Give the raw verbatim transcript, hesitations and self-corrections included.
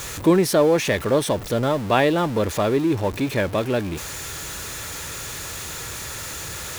एकुणिसावो शेंकडो सोंपतना बायलां बर्फावेली हॉकी खेळपाक लागलीं.